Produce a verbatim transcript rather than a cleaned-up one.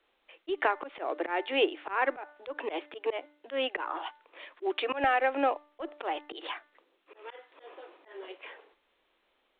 i kako se obrađuje i farba dok ne stigne do igala. Učimo naravno od pletilja.